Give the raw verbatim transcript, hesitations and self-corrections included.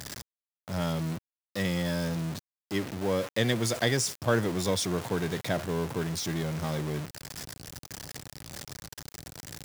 Um, and it was, and it was, I guess part of it was also recorded at Capitol Recording Studio in Hollywood.